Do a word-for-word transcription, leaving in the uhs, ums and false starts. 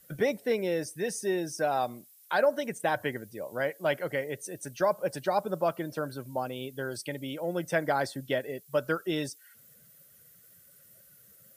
The big thing is this is um, I don't think it's that big of a deal, right? Like, okay, it's it's a drop it's a drop in the bucket in terms of money. There's going to be only ten guys who get it, but there is